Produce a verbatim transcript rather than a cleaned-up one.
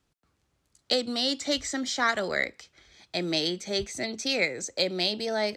It may take some shadow work. It may take some tears. It may be like,